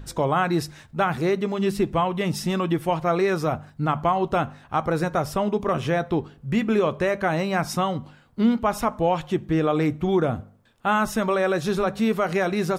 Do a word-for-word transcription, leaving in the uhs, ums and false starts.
escolares da Rede Municipal de Ensino de Fortaleza. Na pauta, a apresentação do projeto Biblioteca em Ação, um passaporte pela leitura. A Assembleia Legislativa realiza